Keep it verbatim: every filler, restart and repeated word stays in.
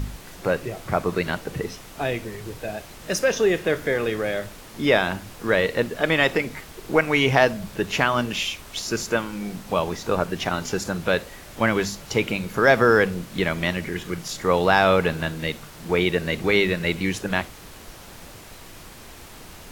but yeah. probably not the pace. I agree with that, especially if they're fairly rare. Yeah, right. And I mean, I think when we had the challenge system, well, we still have the challenge system, but when it was taking forever and, you know, managers would stroll out and then they'd wait and they'd wait and they'd use the Mac